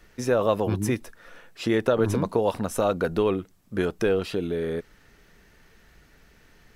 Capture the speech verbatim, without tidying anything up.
זה הרב ארצית, שהיא הייתה בעצם מקור ההכנסה הגדול ביותר של